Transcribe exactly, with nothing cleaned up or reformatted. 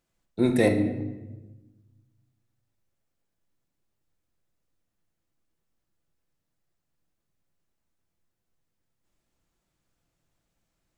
Entendo.